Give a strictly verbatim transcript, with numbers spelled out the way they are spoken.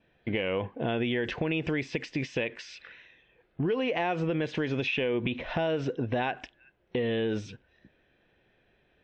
ago, uh, the year twenty-three sixty-six, really adds to the mysteries of the show because that is